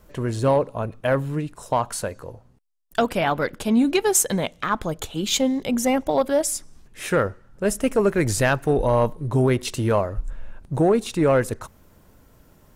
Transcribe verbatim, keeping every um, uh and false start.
to result on every clock cycle. Okay, Albert, can you give us an application example of this? Sure. Let's take a look at an example of GoHDR. GoHDR is a